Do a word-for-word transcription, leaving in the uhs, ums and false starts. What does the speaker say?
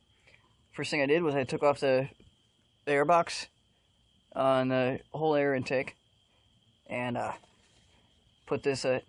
First thing I did was I took off the, the air box on the whole air intake and uh, put this uh,